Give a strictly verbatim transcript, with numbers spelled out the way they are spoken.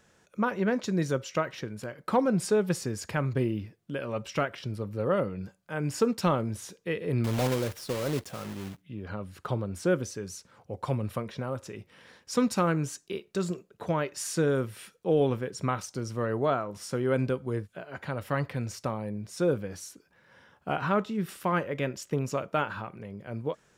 Matt, you mentioned these abstractions. Common services can be little abstractions of their own. And sometimes in the monoliths, or anytime you, you have common services or common functionality, sometimes it doesn't quite serve all of its masters very well. So you end up with a kind of Frankenstein service. Uh, how do you fight against things like that happening? And what